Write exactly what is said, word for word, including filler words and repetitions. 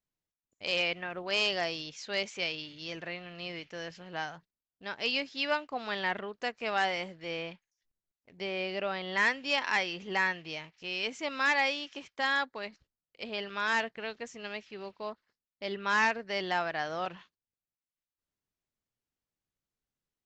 eh, Noruega y Suecia y, y el Reino Unido y todos esos lados. No, ellos iban como en la ruta que va desde de Groenlandia a Islandia, que ese mar ahí que está, pues es el mar, creo que si no me equivoco, el mar del Labrador.